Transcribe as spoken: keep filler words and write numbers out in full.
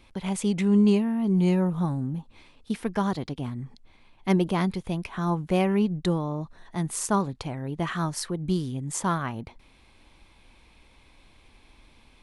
But as he drew nearer and nearer home, he forgot it again, and began to think how very dull and solitary the house would be inside.